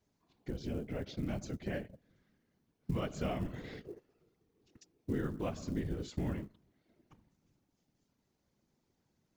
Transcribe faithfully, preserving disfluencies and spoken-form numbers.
goes the other direction, that's okay. But um, we are blessed to be here this morning.